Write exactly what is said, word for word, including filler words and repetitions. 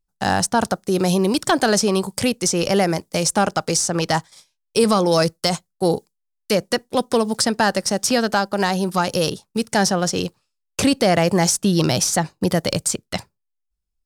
startup-tiimeihin, niin mitkä on tällaisia niin kuin kriittisiä elementtejä startupissa, mitä evaluoitte, kun teette loppujen lopuksi sen päätöksen, että sijoitetaanko näihin vai ei? Mitkä on sellaisia kriteereitä näissä tiimeissä, mitä te etsitte?